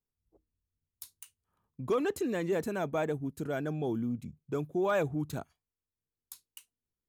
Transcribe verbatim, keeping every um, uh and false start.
Gwamnatin Najeriya tana ba da hutun ranar Mauludi don kowa ya huta.